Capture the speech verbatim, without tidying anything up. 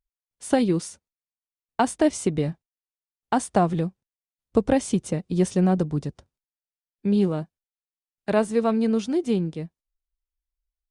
Союз. Оставь себе. Оставлю. Попросите, если надо будет. Мила. Разве вам не нужны деньги?